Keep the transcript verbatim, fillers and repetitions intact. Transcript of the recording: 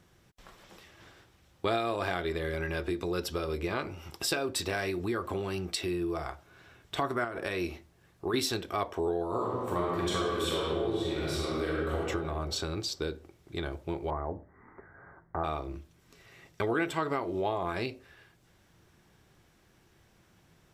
Well, howdy there, Internet people. It's Beau again. So today we are going to uh, talk about a recent uproar from conservative circles, you know, some of their culture nonsense that, you know, went wild. Um, and we're going to talk about why